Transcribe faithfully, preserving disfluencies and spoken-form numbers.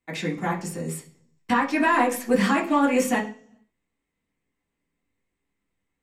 manufacturing practices. Pack your bags with high-quality essentials.